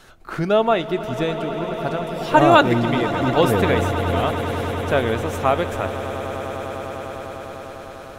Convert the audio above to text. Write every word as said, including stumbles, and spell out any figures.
그나마 이게 디자인적으로 가장 화려한 아, 느낌이겠네요. 버스트가 있으니까. 자, 그래서 사백사.